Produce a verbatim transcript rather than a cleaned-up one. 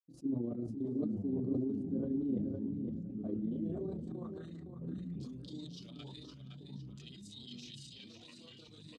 Снова разбила в другой стороне. А я